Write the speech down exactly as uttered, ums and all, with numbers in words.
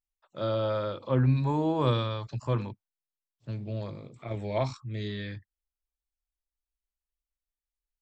euh, Olmo euh, contre Olmo. Donc bon, euh, à voir, mais